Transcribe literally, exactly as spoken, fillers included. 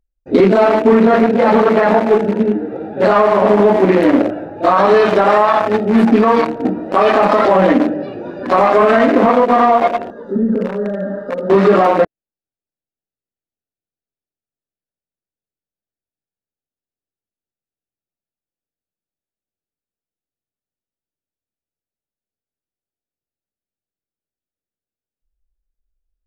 এটা পরিচয় দিতে আসলে কেমন পরিস্থিতি এরা অনুভব করি নেই। তাহলে যারা ছিল তারা কাজটা করে নাই, তারা করে নাই হয়তো তারা বুঝতে পারবে।